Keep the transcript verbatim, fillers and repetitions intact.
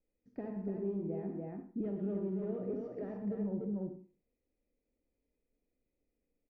carn d'ovella i el rovelló és carn de moltó.